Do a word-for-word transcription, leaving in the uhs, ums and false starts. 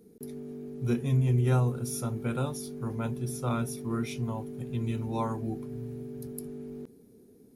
The Indian yell is Sanbeda's romanticized version of the Indian war whoop.